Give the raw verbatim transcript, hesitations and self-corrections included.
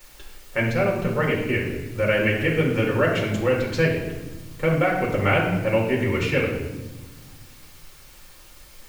And tell him to bring it here, that I may give them the directions where to take it. Come back with the man, and I'll give you a shilling.